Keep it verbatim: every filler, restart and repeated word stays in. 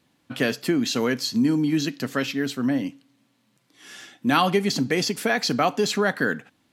podcast too, so it's new music to fresh ears for me. Now I'll give you some basic facts about this record.